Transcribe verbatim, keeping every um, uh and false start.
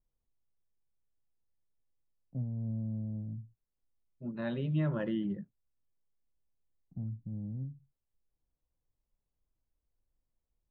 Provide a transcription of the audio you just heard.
Mm, Una línea amarilla. ujú.